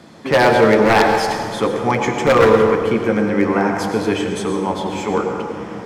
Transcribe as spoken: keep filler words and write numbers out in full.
Calves are relaxed, so point your toes, but keep them in the relaxed position so the muscle's shortened.